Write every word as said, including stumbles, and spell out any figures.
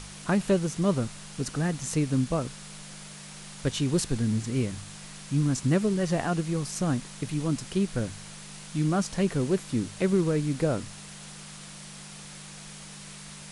Highfeather's mother was glad to see them both, but she whispered in his ear, "You must never let her out of your sight if you want to keep her. You must take her with you everywhere you go."